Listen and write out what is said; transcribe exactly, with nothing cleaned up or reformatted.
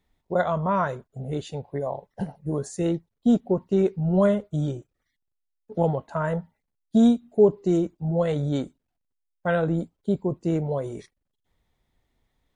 Where am I in Haitian Creole? You will say, qui côté moi yé. One more time, qui côté moi yé. Finally, qui côté moi yé.